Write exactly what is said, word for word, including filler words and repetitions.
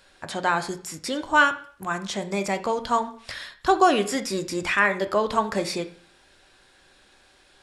抽到的是紫荆花，完成内在沟通，透过与自己及他人的沟通，可以协